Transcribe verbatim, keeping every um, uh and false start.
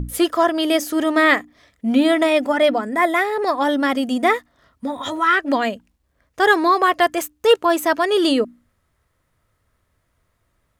सिकर्मीले सुरुमा निर्णय गरेभन्दा लामो अलमारी दिँदा म अवाक भएँ, तर मबाट त्यस्तै पैसा पनि लियो।